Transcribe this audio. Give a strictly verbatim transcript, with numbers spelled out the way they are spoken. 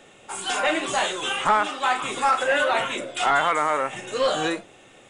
Let me decide. Huh? Like this. Like this. All right, hold on, hold on. Look.